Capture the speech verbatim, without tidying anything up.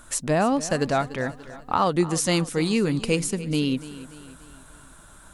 "Belle," said the doctor, "I'll do the same for you in case of need."